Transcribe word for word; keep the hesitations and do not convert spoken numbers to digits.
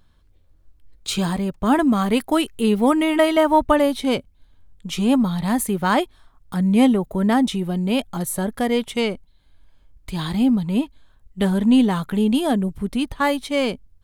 જ્યારે પણ મારે કોઈ એવો નિર્ણય લેવો પડે છે જે મારા સિવાય અન્ય લોકોના જીવનને અસર કરે છે, ત્યારે મને ડરની લાગણીની અનુભૂતિ થાય છે.